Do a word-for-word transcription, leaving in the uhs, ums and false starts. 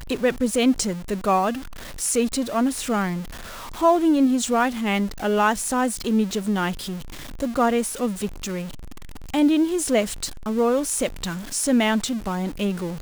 It represented the God seated on a throne, holding in his right hand a life-sized image of Nike, the goddess of victory, and in his left a royal scepter surmounted by an eagle.